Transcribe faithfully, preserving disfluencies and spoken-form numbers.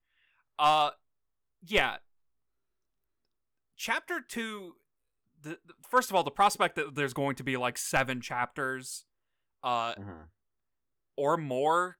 Uh, yeah. Chapter two, the, the first of all, the prospect that there's going to be like seven chapters, uh, mm-hmm. or more